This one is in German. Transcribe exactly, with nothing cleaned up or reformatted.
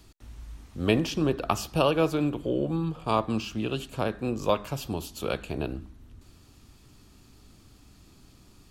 Menschen mit Asperger-Syndrom haben Schwierigkeiten, Sarkasmus zu erkennen.